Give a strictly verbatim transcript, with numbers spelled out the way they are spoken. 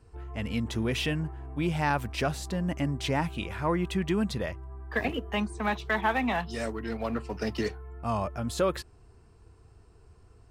And intuition, we have Justin and Jackie. How are you two doing today? Great. Thanks so much for having us. Yeah, we're doing wonderful. Thank you. Oh, I'm so excited.